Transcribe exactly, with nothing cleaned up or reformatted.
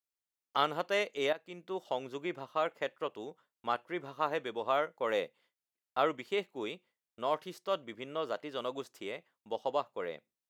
আনহাতে এয়া কিন্তু সংযোগী ভাষাৰ ক্ষেত্ৰতো মাতৃভাষাহে ব্যৱহাৰ কৰে আৰু বিশেষকৈ নৰ্থ ইষ্টত বিভিন্ন জাতি জনগোষ্ঠীয়ে বসবাস কৰে।